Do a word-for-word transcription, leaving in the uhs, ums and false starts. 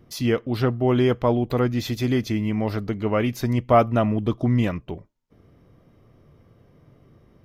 Комиссия уже более полутора десятилетий не может договориться ни по одному документу.